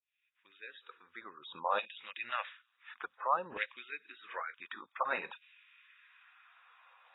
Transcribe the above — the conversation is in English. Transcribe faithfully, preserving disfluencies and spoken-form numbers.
Possessed of a vigorous mind is not enough. The prime requisite is rightly to apply it.